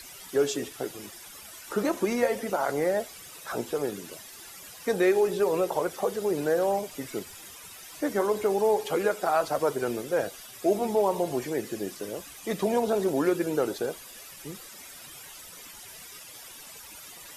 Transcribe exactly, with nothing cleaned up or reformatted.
열 시 이십팔 분. 그게 브이아이피 방의 강점입니다. 네 곳이 오늘 거기 터지고 있네요. 기준. 결론적으로 전략 다 잡아드렸는데 오 분봉 한번 보시면 이렇게 돼 있어요. 이 동영상 지금 올려드린다고 그랬어요. 응?